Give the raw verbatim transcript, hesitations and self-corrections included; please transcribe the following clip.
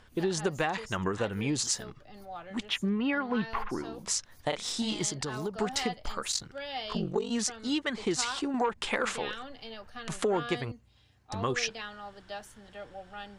It is the back number that amuses him, which merely proves that he is a deliberative person who weighs even his humor carefully before giving emotion.